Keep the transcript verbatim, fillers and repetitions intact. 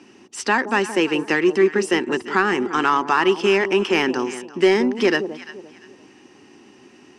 Start by saving thirty-three percent with Prime on all body care and candles. Then get a